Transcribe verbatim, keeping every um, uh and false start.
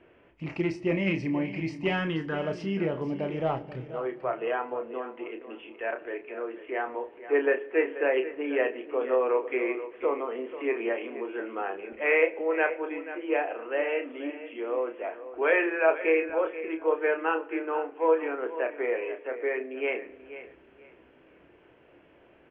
Il cristianesimo, i cristiani dalla Siria come dall'Iraq. Noi parliamo non di etnicità perché noi siamo della stessa etnia di coloro che sono in Siria, i musulmani. È una polizia religiosa. Quello che i vostri governanti non vogliono sapere, sapere niente.